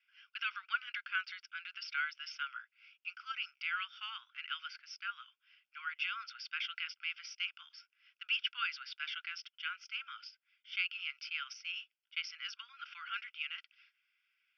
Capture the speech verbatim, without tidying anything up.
With over one hundred concerts under the stars this summer, including Daryl Hall and Elvis Costello, Norah Jones with special guest Mavis Staples, the Beach Boys with special guest John Stamos, Shaggy and T L C, Jason Isbell and the four hundred Unit,